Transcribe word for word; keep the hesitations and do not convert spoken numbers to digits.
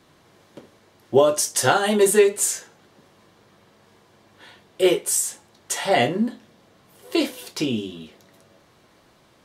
What time is it? It's ten fifty.